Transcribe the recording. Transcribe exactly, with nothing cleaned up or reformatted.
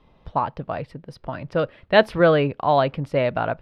plot device at this point. So that's really all I can say about it.